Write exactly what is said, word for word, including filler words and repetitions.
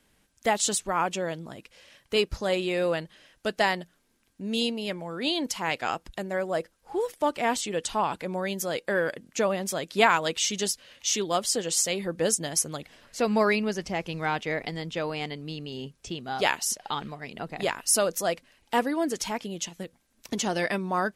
that's just Roger, and like they play you, and but then Mimi and Maureen tag up and they're like, who the fuck asked you to talk? And Maureen's like, or Joanne's like, yeah, like she just she loves to just say her business. And like, so Maureen was attacking Roger, and then Joanne and Mimi team up yes on Maureen. Okay, yeah, so it's like everyone's attacking each other each other and Mark